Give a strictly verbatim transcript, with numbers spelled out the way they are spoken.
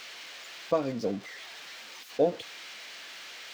Par exemple, entre